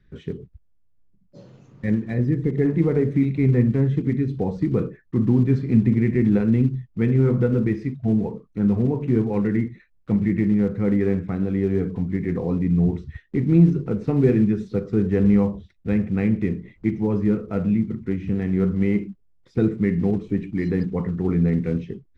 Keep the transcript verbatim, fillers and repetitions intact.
internship. And as a faculty, what I feel in the internship, it is possible to do this integrated learning when you have done the basic homework. And the homework you have already completed in your third year and final year, you have completed all the notes. It means uh, somewhere in this success journey of rank nineteen, it was your early preparation and your make self-made notes which played an important role in the internship.